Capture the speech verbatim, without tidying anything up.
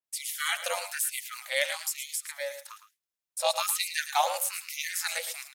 die Förderung des Evangeliums ausgewählt hat, sodass in der ganzen kirchlichen